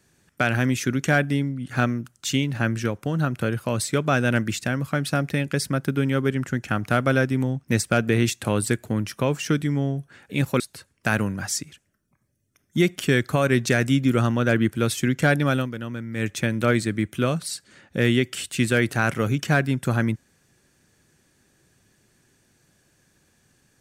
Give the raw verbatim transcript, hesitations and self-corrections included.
بر همین شروع کردیم، هم چین هم ژاپن هم تاریخ آسیا. بعدا هم بیشتر می‌خوایم سمت این قسمت دنیا بریم چون کمتر بلدیم و نسبت بهش تازه کنجکاو شدیم و این خلاص در اون مسیر. یک کار جدیدی رو هم ما در بی پلاس شروع کردیم الان به نام مرچندایز بی پلاس. یک چیزایی طراحی کردیم تو همین